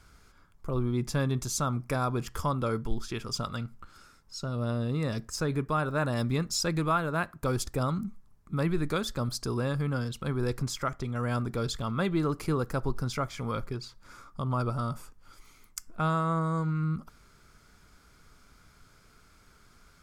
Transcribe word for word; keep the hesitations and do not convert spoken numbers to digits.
Probably be turned into some garbage condo bullshit or something. So, uh, yeah, say goodbye to that ambience. Say goodbye to that ghost gum. Maybe the ghost gum's still there. Who knows? Maybe they're constructing around the ghost gum. Maybe it'll kill a couple of construction workers on my behalf. Um...